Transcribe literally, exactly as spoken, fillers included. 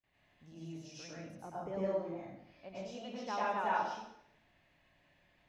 These dreams, a billion. And she even shouts out,